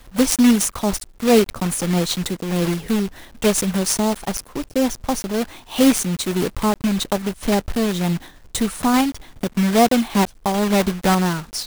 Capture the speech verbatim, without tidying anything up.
This news caused great consternation to the lady, who, dressing herself as quickly as possible, hastened to the apartment of the fair Persian, to find that Noureddin had already gone out.